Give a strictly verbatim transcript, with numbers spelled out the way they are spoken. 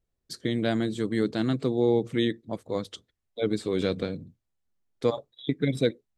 Screen damage जो भी होता है ना, तो वो फ्री ऑफ कॉस्ट सर्विस हो जाता है। तो आप ये कर सकते।